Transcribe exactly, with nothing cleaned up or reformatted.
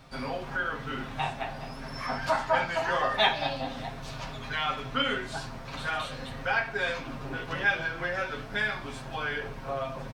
An old pair of boots in the yard. Now the boots. Now back then we had the, we had the panel display. Uh,